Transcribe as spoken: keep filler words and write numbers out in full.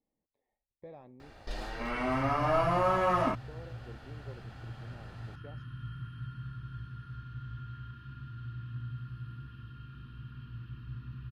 Per anni del vincolo discrezionale ecclesiastico.